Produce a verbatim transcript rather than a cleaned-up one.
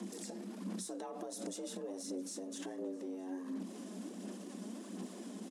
It's a, so Dalpa's position is it's enshrined in the uh,